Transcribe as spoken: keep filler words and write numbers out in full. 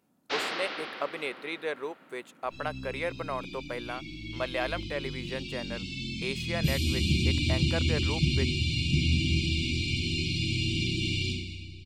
ਉਸਨੇ ਇੱਕ ਅਭਿਨੇਤਰੀ ਦੇ ਰੂਪ ਵਿੱਚ ਆਪਣਾ ਕਰੀਅਰ ਬਣਾਉਣ ਤੋਂ ਪਹਿਲਾਂ ਮਲਿਆਲਮ ਟੈਲੀਵਿਜ਼ਨ ਚੈਨਲ ਏਸ਼ੀਆਨੇਟ ਵਿੱਚ ਇੱਕ ਐਂਕਰ ਦੇ ਰੂਪ ਵਿੱਚ